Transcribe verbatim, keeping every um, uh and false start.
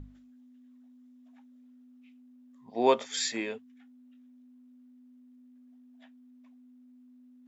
Вот все.